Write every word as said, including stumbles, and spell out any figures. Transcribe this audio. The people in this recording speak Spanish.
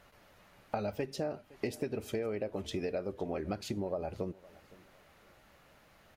A la fecha, este trofeo era considerado como el máximo galardón.